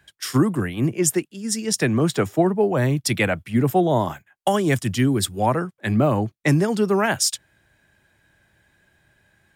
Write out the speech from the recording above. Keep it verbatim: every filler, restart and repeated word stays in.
TruGreen is the easiest and most affordable way to get a beautiful lawn. All you have to do is water and mow, and they'll do the rest.